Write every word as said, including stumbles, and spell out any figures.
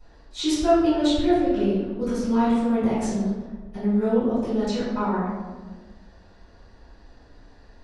She spoke English perfectly, with a slight foreign accent, and a roll of the letter R.